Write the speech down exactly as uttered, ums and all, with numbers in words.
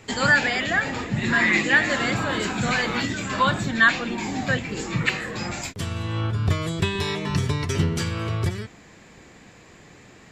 Bella, mando un grande beso al lettore di voce napoli punto it.